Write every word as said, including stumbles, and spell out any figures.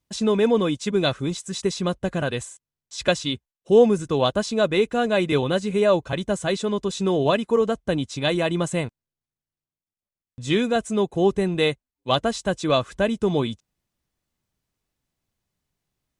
私のメモの一部が紛失してしまったからです。しかし、ホームズと私がベーカー街で同じ部屋を借りた最初の年の終わり頃だったに違いありません。じゅうがつの好天で、私たちは二人とも一